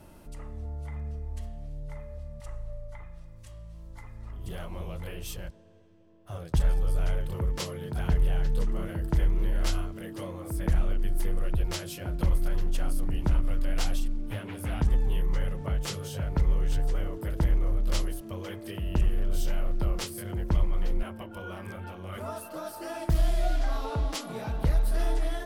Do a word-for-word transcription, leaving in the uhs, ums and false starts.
Я молодий ще, але часто зараз турбо літак, як то перективний, а прикол на серіали під цим вроді наче, а то останнім часом війна проти Раші. Я не зрадник, ні миру, бачу лише гнилу і жахливу картину, готовий спалити її, лише готовий сирник ломаний напополам на долоні.